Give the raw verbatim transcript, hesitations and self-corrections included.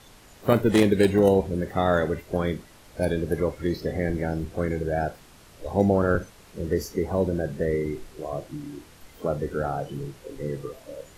confronted the individual in the car, at which point that individual produced a handgun, pointed it at the homeowner, and basically held him at bay while he fled the garage in the neighborhood.